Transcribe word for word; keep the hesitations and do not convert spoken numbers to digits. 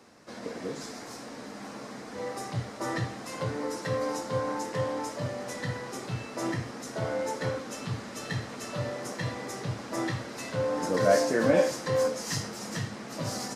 There it is. Go back here a minute.